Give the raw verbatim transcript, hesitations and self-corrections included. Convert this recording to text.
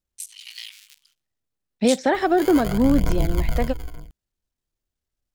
هي بصراحة برضه مجهود، يعني محتاجة